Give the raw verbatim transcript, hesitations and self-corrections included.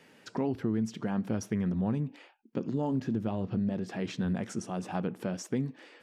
scroll through Instagram first thing in the morning, but long to develop a meditation and exercise habit first thing.